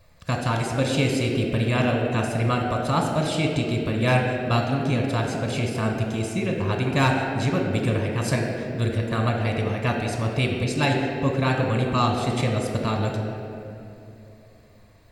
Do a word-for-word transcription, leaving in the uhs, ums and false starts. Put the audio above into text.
का चालीस वर्षीय सेठी परियार और उनका श्रीमान पचास वर्षीय टीके परियार बागलुङकी अडचालीस वर्षीय शान्ति केसी र धादिङका जीवन बिग्रिरहेका छन्। दुर्घटनामा घाइते भएका त्यसमध्ये बिसलाई पोखराको मणिपाल शिक्षण अस्पताल लगियो।